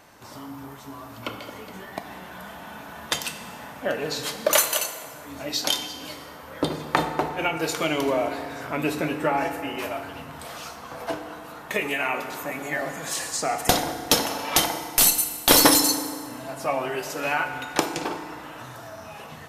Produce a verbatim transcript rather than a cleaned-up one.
There it is. Nice. And I'm just going to uh, I'm just going to drive the uh, pinion out of the thing here with this softy. And that's all there is to that.